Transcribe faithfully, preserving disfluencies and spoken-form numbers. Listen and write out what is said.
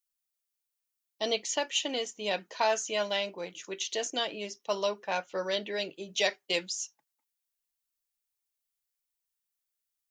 An exception is the Abkhazia language, which does not use paloka for rendering ejectives.